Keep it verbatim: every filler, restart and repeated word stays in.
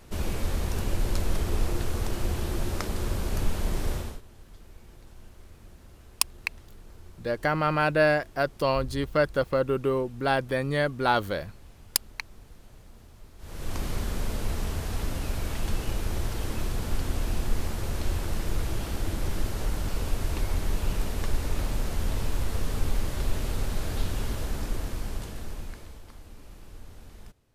Ɖekamama ɖe etɔ̃ dzi ƒe teƒeɖoɖo bladenye blave.